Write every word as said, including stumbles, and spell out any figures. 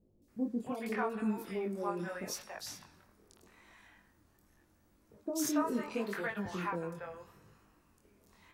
Moving count and moving one million steps. Something incredible happened though.